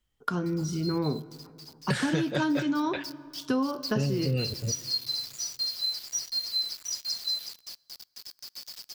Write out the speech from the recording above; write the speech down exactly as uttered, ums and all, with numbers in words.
感じの明るい感じの人だし、